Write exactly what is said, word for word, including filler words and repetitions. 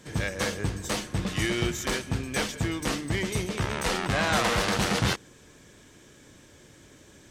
As you're sitting next to me now.